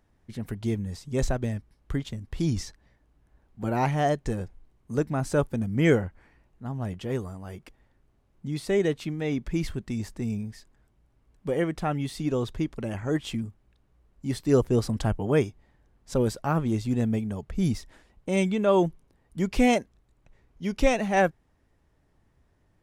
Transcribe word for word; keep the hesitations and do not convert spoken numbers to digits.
preaching forgiveness. Yes, I've been preaching peace, but I had to look myself in the mirror, and I'm like, Jalen, like, you say that you made peace with these things, but every time you see those people that hurt you, you still feel some type of way. So it's obvious you didn't make no peace. And you know, you can't, you can't have